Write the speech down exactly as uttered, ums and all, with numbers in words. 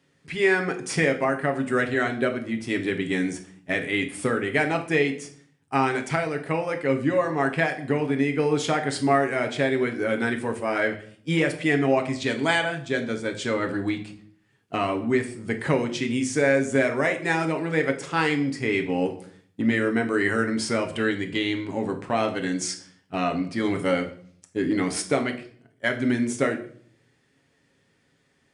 P M tip, our coverage right here on W T M J begins at eight thirty. Got an update on Tyler Kolek of your Marquette Golden Eagles. Shaka Smart uh, chatting with uh, ninety-four point five E S P N Milwaukee's Jen Latta. Jen does that show every week uh, with the coach, and he says that right now don't really have a timetable. You may remember he hurt himself during the game over Providence, um, dealing with a you know stomach, abdomen start